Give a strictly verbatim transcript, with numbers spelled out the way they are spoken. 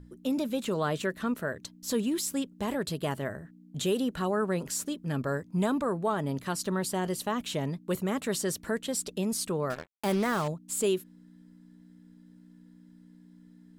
Individualize your comfort so you sleep better together. J D Power ranks Sleep Number number one in customer satisfaction with mattresses purchased in-store. And now, save